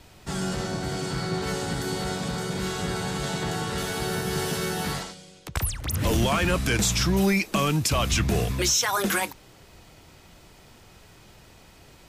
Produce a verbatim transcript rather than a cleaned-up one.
A lineup that's truly untouchable. Michelle and Greg.